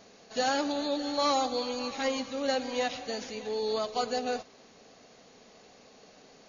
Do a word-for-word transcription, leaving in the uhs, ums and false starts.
آتاهم الله من حيث لم يحتسبوا وقذف